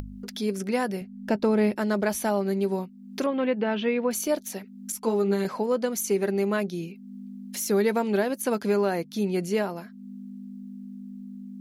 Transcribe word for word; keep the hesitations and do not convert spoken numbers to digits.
Такие взгляды, которые она бросала на него, тронули даже его сердце, скованное холодом северной магии. «Все ли вам нравится в Аквилае, Кинья Диала?»